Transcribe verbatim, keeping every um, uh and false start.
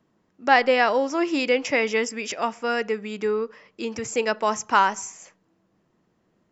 but there are also hidden treasures which offer the window into Singapore's past